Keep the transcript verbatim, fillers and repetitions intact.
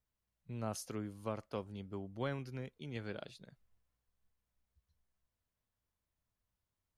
"Nastrój w wartowni był błędny i niewyraźny."